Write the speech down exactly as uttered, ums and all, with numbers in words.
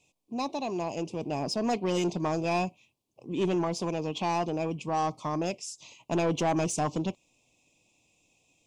not that I'm not into it now. So I'm like really into manga, even more so when I was a child, and I would draw comics, and I would draw myself into